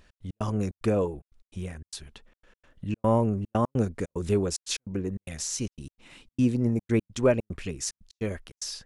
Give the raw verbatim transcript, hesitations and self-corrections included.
Long ago, he answered. Long, long ago there was trouble in their city, even in the great dwelling place of Cherkis.